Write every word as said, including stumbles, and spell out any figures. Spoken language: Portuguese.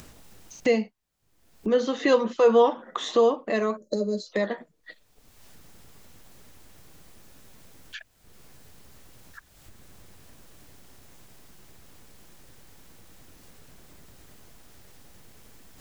Sim. Mas o filme foi bom, gostou, era o que estava à espera.